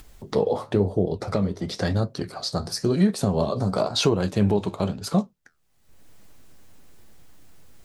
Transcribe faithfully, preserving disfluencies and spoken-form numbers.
と両方を高めていきたいなっていう感じなんですけど、ゆうきさんはなんか将来展望とかあるんですか？